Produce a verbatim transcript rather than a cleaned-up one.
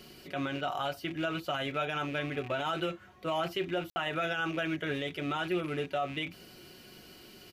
Comment Asif लब साहिबा का नाम का वीडियो बना दो। तो आसिफ लब साहिबा का नाम का वीडियो लेके मैं आ चुका वीडियो, तो आप देख